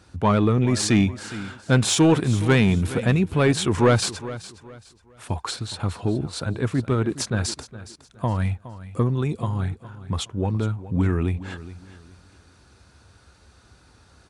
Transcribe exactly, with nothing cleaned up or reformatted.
by a lonely sea, and sought in vain for any place of rest. Foxes have holes, and every bird its nest. I, only I, must wander wearily.